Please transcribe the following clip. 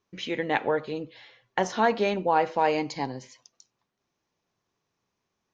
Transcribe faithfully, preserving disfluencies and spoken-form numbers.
computer networking as high-gain Wi-Fi antennas.